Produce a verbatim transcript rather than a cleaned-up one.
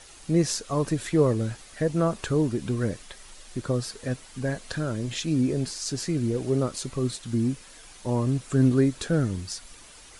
Miss Altifiorla had not told it direct, because at that time she and Cecilia were not supposed to be on friendly terms.